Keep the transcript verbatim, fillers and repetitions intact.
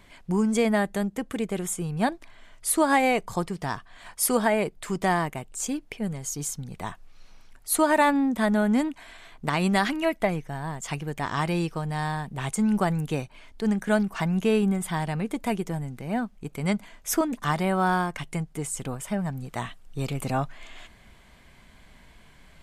문제에 나왔던 뜻풀이대로 쓰이면 수하에 거두다, 수하에 두다 같이 표현할 수 있습니다. 수하란 단어는 나이나 학렬 따위가 자기보다 아래이거나 낮은 관계 또는 그런 관계에 있는 사람을 뜻하기도 하는데요. 이때는 손 아래와 같은 뜻으로 사용합니다. 예를 들어